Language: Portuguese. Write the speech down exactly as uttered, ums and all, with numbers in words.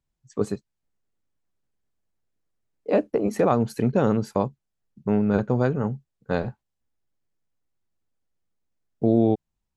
Se você. É, tem, sei lá, uns trinta anos só. Não, não é tão velho, não. É.